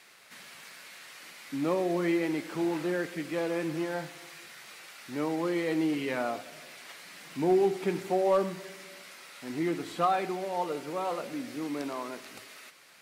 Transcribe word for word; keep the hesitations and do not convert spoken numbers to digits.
No way any cold air could get in here. No way any uh, mold can form. And here the sidewall as well. Let me zoom in on it.